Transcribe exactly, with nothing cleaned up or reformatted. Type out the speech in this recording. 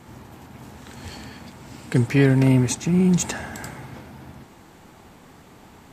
Computer name is changed.